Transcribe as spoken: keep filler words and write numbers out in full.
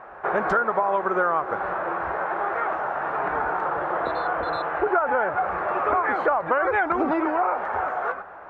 and turn the ball over to their offense. Good job, man. Good shot, baby.